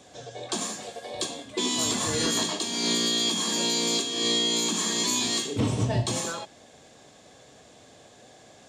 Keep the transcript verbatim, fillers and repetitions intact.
It's turning up.